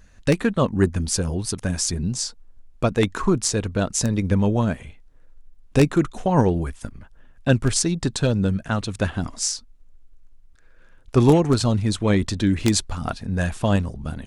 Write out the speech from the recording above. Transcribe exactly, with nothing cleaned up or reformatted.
They could not rid themselves of their sins, but they could set about sending them away. They could quarrel with them and proceed to turn them out of the house. The Lord was on his way to do his part in their final banishment.